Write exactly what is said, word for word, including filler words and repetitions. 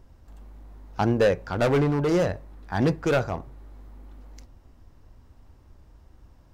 அந்த கடவுளினுடைய அனுக்கிரகம்